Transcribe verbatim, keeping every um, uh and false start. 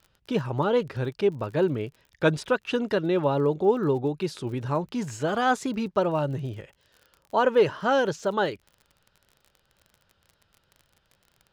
कि हमारे घर के बगल में कंस्ट्रक्शन करने वालों को लोगों की सुविधाओं की ज़रा सी भी परवाह नहीं है और वे हर समय